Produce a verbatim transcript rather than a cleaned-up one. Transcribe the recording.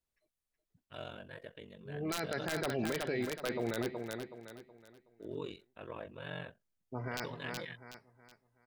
เออน่าจะเป็นอย่างนั้นน่าจะใช่แต่ผมไม่เคยไปตรงนั้นตรงนั้นตรงนั้นตรงนั้นโอ้ยอร่อยมากนะฮะตรงนั้นเนี่ย